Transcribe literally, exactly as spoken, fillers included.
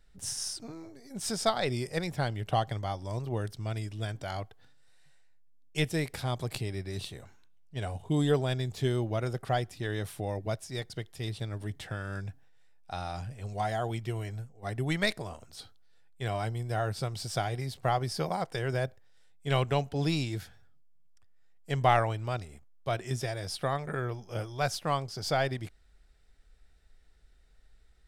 in society, anytime you're talking about loans where it's money lent out, it's a complicated issue. You know, who you're lending to, what are the criteria for, what's the expectation of return, uh, and why are we doing, why do we make loans? You know, I mean, there are some societies probably still out there that, you know, don't believe in borrowing money. But is that a stronger, uh, less strong society?